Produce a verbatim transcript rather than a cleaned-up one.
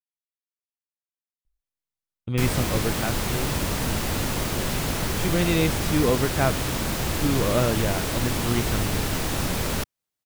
Maybe some overcast too. Two rainy days, two overcast, two, uh, yeah, and then three sunny days.